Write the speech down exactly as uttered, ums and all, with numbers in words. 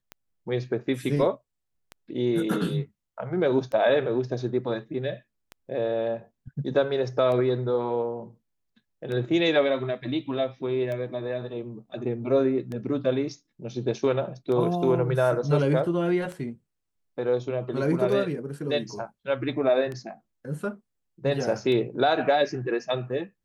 muy específico. Sí. Y a mí me gusta, ¿eh? Me gusta ese tipo de cine. Eh, yo también he estado viendo... En el cine he ido a ver alguna película, fui a ver la de Adrien, Adrien Brody, de Brutalist, no sé si te suena, estuvo, oh, estuvo nominada a los Oscars. No la he visto todavía, sí. Pero es una película no la he visto todavía, pero sí lo densa, es una película densa. ¿Densa? Densa, ya. Sí. Larga, es interesante,